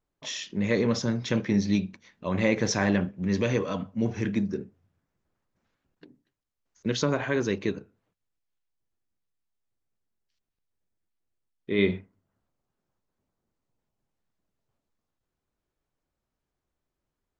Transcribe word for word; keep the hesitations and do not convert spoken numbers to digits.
نهائي مثلا تشامبيونز ليج او نهائي كاس عالم، بالنسبه لي هيبقى مبهر جدا. نفسي احضر حاجه زي كده. ايه؟